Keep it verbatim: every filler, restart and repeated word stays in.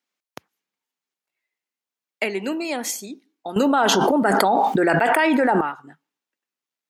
Elle est nommée ainsi en hommage aux combattants de la bataille de la Marne.